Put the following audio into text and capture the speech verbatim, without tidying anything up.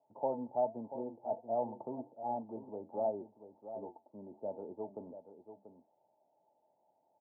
Recordings have been placed at Elm Close and Ridgeway Drive. The local community centre is open.